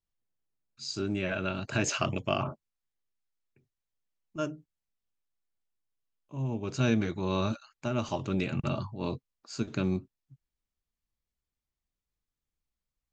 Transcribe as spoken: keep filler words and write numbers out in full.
十年了，太长了吧？那哦，我在美国待了好多年了，我是跟